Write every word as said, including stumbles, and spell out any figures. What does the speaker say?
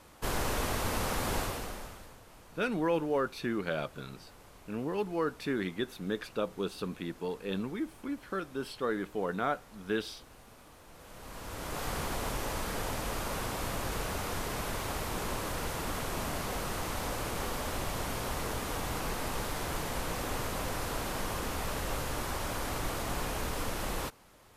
Then World War Two happens. In World War Two, he gets mixed up with some people, and we've we've heard this story before. Not this.